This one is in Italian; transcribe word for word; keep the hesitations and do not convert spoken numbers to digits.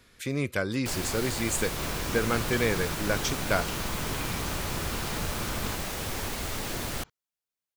Finita, l'ISIS resiste per mantenere la città